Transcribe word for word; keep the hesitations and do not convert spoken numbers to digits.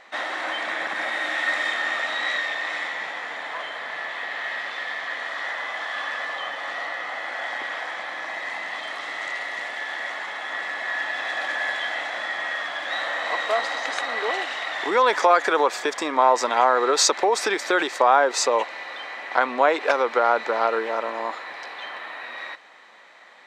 How fast does this thing go? We only clocked it about fifteen miles an hour, but it was supposed to do thirty-five, so I might have a bad battery, I don't know.